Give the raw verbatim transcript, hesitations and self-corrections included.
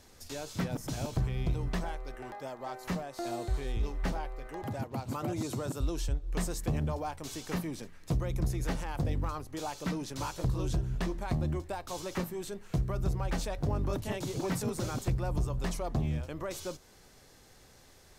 Yes, yes, L P. New Pack, the group that rocks fresh. L P. New Pack, the group that rocks fresh. My New Year's resolution, persistent in no whack M C confusion. To break M Cs in half, they rhymes be like illusion. My conclusion, New Pack, the group that cause confusion. Brothers might check one, but can't get with twos. And I take levels of the trouble. Yeah. Embrace the